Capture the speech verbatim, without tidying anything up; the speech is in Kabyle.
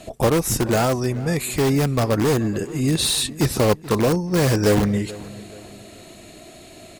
Meqqret lɛaḍima-k, ay Ameɣlal, yes-s i tɣeṭṭleḍ iɛdawen-ik.